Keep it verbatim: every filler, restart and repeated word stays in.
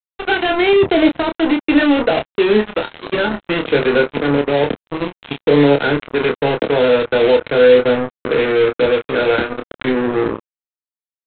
Vagamente le sorte di Dinamo d'Ottio in Spagna. Sì, c'è della Dinamo d'Ottio, ci sono anche delle foto da Walker Evans e della finale più